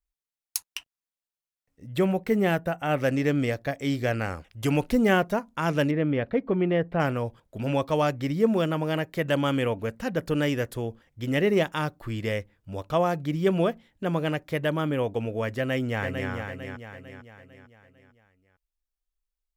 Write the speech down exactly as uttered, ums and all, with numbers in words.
Jomo Kenyatta athanire miaka eigana. Jomo Kenyatta athanire miaka ikumi na ĩtano kuma mwaka wa ngiri ĩmwe na magana kenda ma mĩrongo ĩtandatũ na ithatũ nginya rĩrĩa akuire mwaka wa ngiri ĩmwe na magana kenda ma mĩrongo mũgwanja na inyanya.